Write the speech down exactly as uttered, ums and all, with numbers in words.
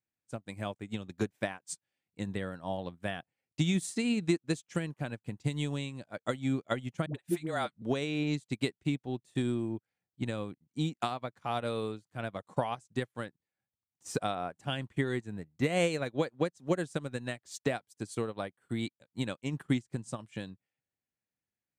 something healthy, you know, the good fats in there and all of that. Do you see th- this trend kind of continuing? Are you are you trying to figure out ways to get people to, you know, eat avocados kind of across different uh, time periods in the day? Like, what what's what are some of the next steps to sort of like create, you know, increase consumption